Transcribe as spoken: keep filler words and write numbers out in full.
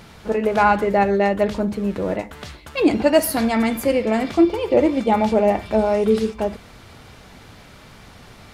prelevate dal, dal contenitore. E niente, adesso andiamo a inserirlo nel contenitore e vediamo qual è uh, il risultato.